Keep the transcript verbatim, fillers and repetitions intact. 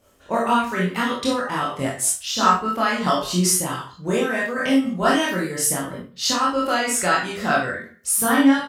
or offering outdoor outfits, Shopify helps you sell. Wherever and whatever you're selling, Shopify's got you covered. Sign up